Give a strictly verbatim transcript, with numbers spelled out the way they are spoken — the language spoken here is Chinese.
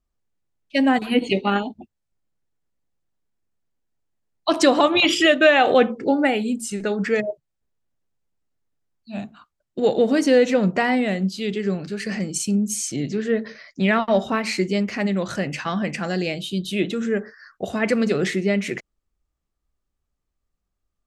天呐，你也喜欢？哦，九号密室，对，我我每一集都追。对，我我会觉得这种单元剧这种就是很新奇，就是你让我花时间看那种很长很长的连续剧，就是我花这么久的时间只